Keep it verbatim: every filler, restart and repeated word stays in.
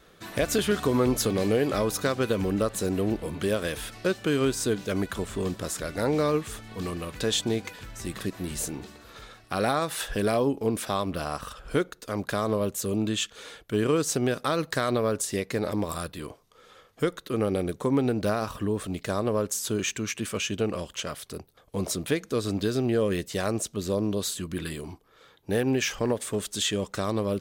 Herzlich willkommen zu einer neuen Ausgabe der Mundart-Sendung um B R F. Et begrüße der Mikrofon Pascal Gangalf und unter Technik Siegfried Niesen. Alaf, Hello und Farmdach. Högt am Karnevalssonntag begrüßen wir all Karnevalsjecken am Radio. Högt und an einem kommenden Tag laufen die Karnevalszüge durch die verschiedenen Ortschaften. Und zum Fakt aus in diesem Jahr jetzt ganz besonderes Jubiläum. Nämlich hundertfünfzig Jahre Karneval